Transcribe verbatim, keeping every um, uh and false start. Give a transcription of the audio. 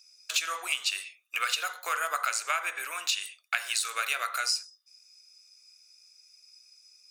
Kiro bwingi nibakira kukorera abakazi baabo ebirungi ah'izooba ry'abakazi.